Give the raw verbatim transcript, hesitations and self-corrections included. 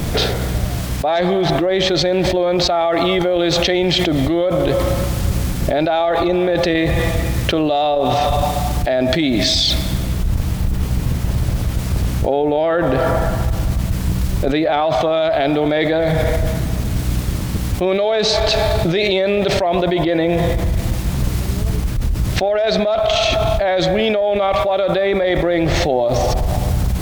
by whose gracious influence our evil is changed to good, and our enmity to love and peace. O Lord, the Alpha and Omega, who knowest the end from the beginning, for as much as we know not what a day may bring forth,